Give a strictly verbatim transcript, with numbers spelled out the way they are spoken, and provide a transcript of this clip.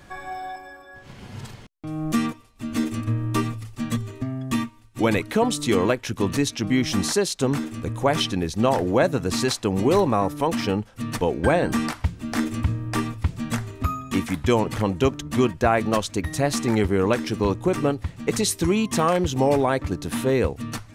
When it comes to your electrical distribution system, the question is not whether the system will malfunction, but when. If you don't conduct good diagnostic testing of your electrical equipment, it is three times more likely to fail.